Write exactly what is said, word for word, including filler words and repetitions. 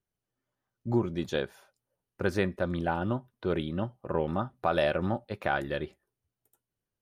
Gurdjieff, presente a Milano, Torino, Roma, Palermo e Cagliari.